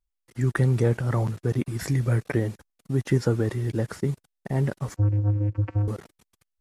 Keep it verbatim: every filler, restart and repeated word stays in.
You can get around very easily by train, which is a very relaxing and affordable.